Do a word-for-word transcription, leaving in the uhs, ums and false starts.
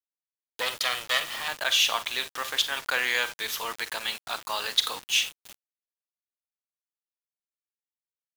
Denton then had a short-lived professional career before becoming a college coach.